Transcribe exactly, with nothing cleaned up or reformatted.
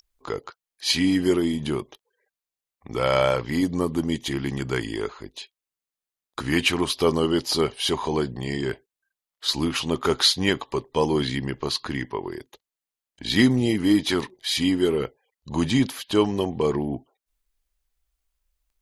как, севера идет. Да, видно, до метели не доехать. К вечеру становится все холоднее. Слышно, как снег под полозьями поскрипывает. Зимний ветер севера гудит в темном бару.